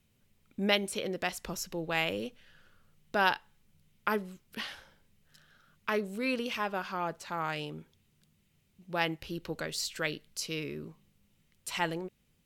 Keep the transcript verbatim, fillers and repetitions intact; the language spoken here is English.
meant it in the best possible way. But I, I really have a hard time when people go straight to telling